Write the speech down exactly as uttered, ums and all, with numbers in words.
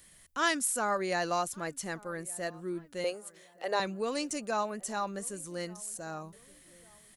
I'm sorry I lost my temper and said rude things, and I'm willing to go and tell Missus Lynde so.